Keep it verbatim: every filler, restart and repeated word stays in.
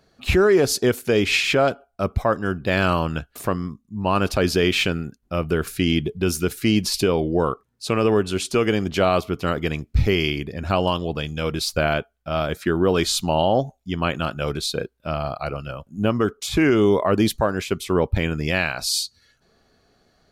Curious if they shut a partner down from monetization of their feed, does the feed still work? So in other words, they're still getting the jobs, but they're not getting paid. And how long will they notice that? Uh, if you're really small, you might not notice it. Uh, I don't know. Number two, are these partnerships a real pain in the ass?